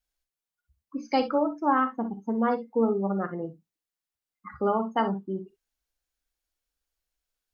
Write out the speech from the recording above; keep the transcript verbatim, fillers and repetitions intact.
Gwisgai got las a botymau glowrn arni, a chlôt a lygaid.